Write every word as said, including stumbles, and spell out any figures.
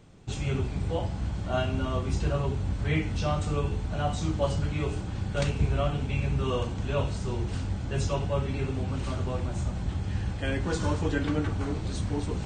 which we are looking for, and uh, we still have a great chance or an absolute possibility of turning things around and being in the playoffs. So let's talk about really the moment, not about myself. Can I request all four gentlemen to just pose for